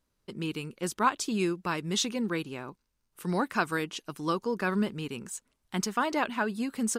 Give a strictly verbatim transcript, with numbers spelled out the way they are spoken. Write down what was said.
Meeting is brought to you by Michigan Radio. For more coverage of local government meetings and to find out how you can support